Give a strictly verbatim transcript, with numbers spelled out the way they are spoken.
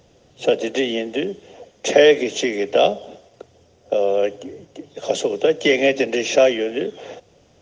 사지인들 태기 지기다 어 가서다 쟁에 된데 샤유를